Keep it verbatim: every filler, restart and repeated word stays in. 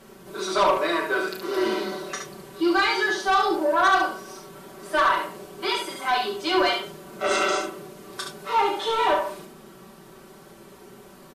This is how a band does it. You guys are so gross. Besides, this is how you do it. Hey, Kip.